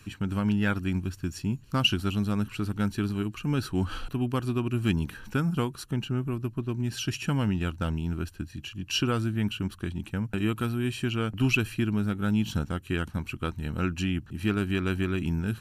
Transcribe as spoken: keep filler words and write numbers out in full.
Mieliśmy dwa miliardy inwestycji naszych, zarządzanych przez Agencję Rozwoju Przemysłu. To był bardzo dobry wynik. Ten rok skończymy prawdopodobnie z sześcioma miliardami inwestycji, czyli trzy razy większym wskaźnikiem. I okazuje się, że duże firmy zagraniczne, takie jak na przykład, nie wiem, L G i wiele, wiele, wiele innych,